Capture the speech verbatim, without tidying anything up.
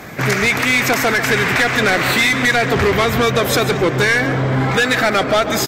Την νίκη ήσασταν εξαιρετικοί από την αρχή, πήρα το προβάδισμα, δεν το αφήσατε ποτέ, δεν είχαν απάντηση.